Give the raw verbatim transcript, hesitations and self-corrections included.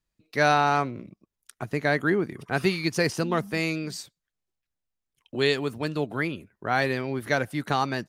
um, I think I agree with you. I think you could say similar things with with Wendell Green, right? And we've got a few comments